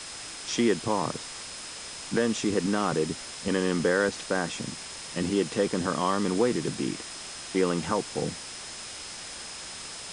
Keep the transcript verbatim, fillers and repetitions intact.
She had paused. Then she had nodded in an embarrassed fashion, and he had taken her arm and waited a beat, feeling helpful